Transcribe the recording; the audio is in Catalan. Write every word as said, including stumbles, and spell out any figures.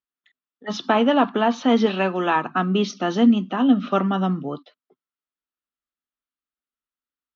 L'espai de la plaça és irregular amb vista zenital en forma d'embut.